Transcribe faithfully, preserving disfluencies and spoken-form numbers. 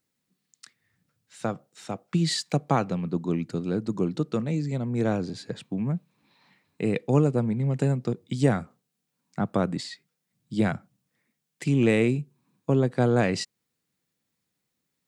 θα, θα πεις τα πάντα με τον κολλητό. Δηλαδή τον κολλητό τον έχεις για να μοιράζεσαι, ας πούμε. Ε, όλα τα μηνύματα ήταν το «Γεια». Απάντηση. «Γεια». Τι λέει? Όλα καλά, εσύ?